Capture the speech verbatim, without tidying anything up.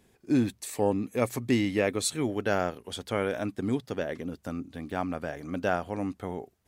ut från, ja, förbi Jägersro där, och så tar jag inte motorvägen utan den gamla vägen. Men där håller de på